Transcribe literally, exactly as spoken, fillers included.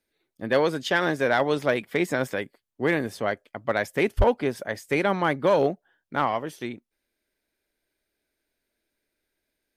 And that was a challenge that I was like facing. I was like, wait a minute. So I, but I stayed focused. I stayed on my goal. Now, obviously,